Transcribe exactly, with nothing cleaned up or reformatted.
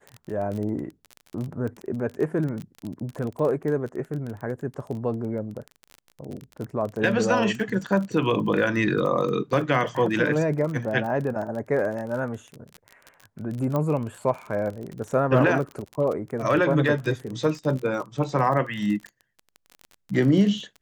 يعني بت... بتقفل تلقائي كده، بتقفل من الحاجات اللي بتاخد ضجة جامدة او بتطلع لا ترند بس ده بقى. مش فكرة خدت ب- ب- يعني آه، ضجة على الحاجات الفاضي، لا اللي هي كان جامدة، انا حلو. عادي، انا انا كده يعني، انا مش، دي نظرة مش صح يعني، بس انا طب بقول لا، لك تلقائي كده، اقول لك تلقائي انا بجد، بتقفل. مسلسل مسلسل عربي جميل،